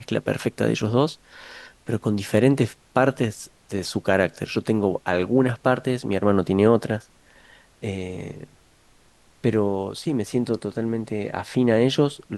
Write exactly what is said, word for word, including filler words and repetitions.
mezcla perfecta de ellos dos, pero con diferentes partes de su carácter. Yo tengo algunas partes, mi hermano tiene otras, eh, pero sí, me siento totalmente afín a ellos.